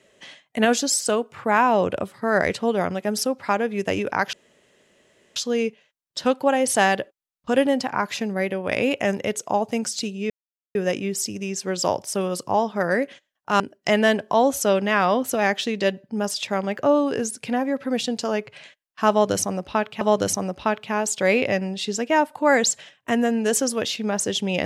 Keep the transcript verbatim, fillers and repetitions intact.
And I was just so proud of her. I told her, I'm like, I'm so proud of you that you actually actually took what I said, put it into action right away. And it's all thanks to you that you see these results. So it was all her. Um, and then also now, so I actually did message her. I'm like, oh, is, can I have your permission to like have all this on the podcast, have all this on the podcast, right? And she's like, yeah, of course. And then this is what she messaged me.